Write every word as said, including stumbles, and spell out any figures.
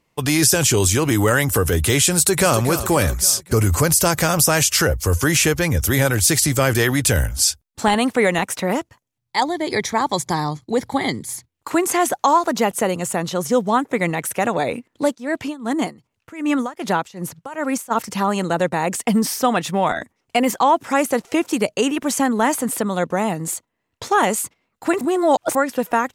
The essentials you'll be wearing for vacations to come with Quince. Go to quince.com slash trip for free shipping and three sixty-five day returns. Planning for your next trip? Elevate your travel style with Quince. Quince has all the jet-setting essentials you'll want for your next getaway, like European linen, premium luggage options, buttery soft Italian leather bags, and so much more. And is all priced at fifty to eighty percent less than similar brands. Plus, Quince works with factories